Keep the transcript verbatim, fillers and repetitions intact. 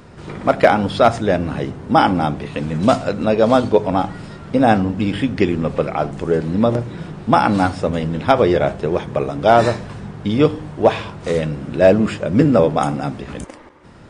marka aanu saas leenahay ma aanan bixinin ma nagama go'na inaanu dhiiri gelino badcad bureednimada ma aanan samaynin haba yaraatee wax ballan qaada iyo wax een laaluush midnaba ma aanan bixin